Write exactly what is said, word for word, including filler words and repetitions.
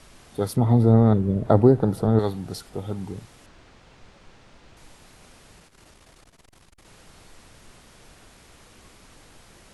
كنت اسمعهم زمان يعني. ابويا كان بيسمعني غصب بس كنت بحبه يعني.